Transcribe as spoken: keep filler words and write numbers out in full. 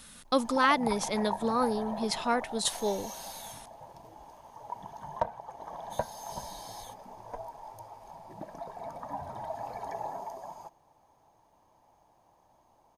Of gladness and of longing his heart was full.